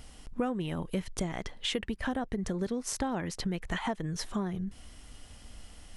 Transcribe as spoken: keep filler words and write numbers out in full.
Romeo, if dead, should be cut up into little stars to make the heavens fine.